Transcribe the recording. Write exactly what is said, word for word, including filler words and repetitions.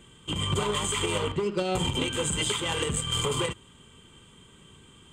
Well, I still dig up niggas is jealous.